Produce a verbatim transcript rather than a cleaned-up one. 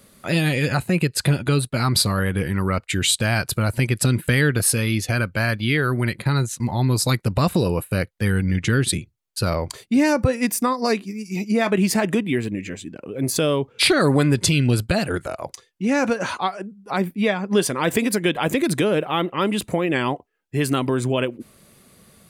And I think it goes back. I'm sorry to interrupt your stats, but I think it's unfair to say he's had a bad year when it kind of almost like the Buffalo effect there in New Jersey. So, yeah, but it's not like, yeah, but he's had good years in New Jersey, though. And so, sure, when the team was better, though. Yeah, but I, I yeah, listen, I think it's a good, I think it's good. I'm, I'm just pointing out his numbers, what it,